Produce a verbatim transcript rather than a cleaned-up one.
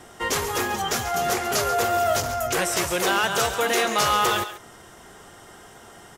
नसीब ना चोपड़े मान